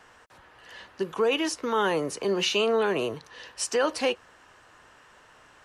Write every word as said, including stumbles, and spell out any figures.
The greatest minds in machine learning still take